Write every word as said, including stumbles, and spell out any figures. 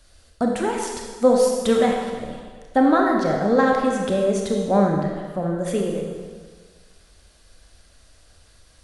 Addressed thus directly, the manager allowed his gaze to wander from the ceiling.